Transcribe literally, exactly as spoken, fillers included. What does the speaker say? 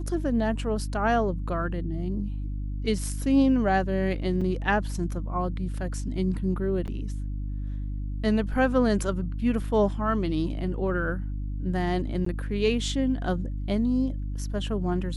to the natural style of gardening is seen rather in the absence of all defects and incongruities, in the prevalence of a beautiful harmony and order than in the creation of any special wonders